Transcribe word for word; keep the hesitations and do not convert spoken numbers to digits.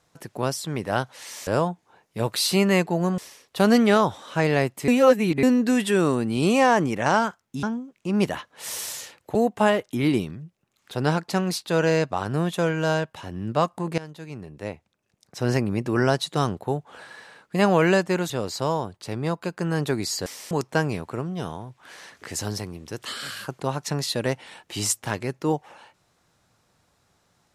듣고 왔습니다. 역시 내공은 저는요 하이라이트 여디를 은두준이 아니라 이항입니다. 구오팔일 님 저는 학창시절에 만우절날 반바꾸기 한 적이 있는데 선생님이 놀라지도 않고 그냥 원래대로 져서 재미없게 끝난 적이 있어요. 못 당해요. 그럼요. 그 선생님도 다 또 학창시절에 비슷하게 또